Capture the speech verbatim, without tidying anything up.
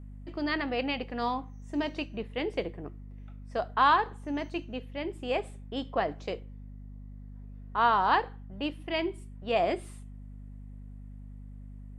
இதுக்கு தான் நம்ம என்ன எடுக்கணும் சிமெட்ரிக் டிஃபரன்ஸ் எடுக்கணும் so R symmetric difference S equal to R difference S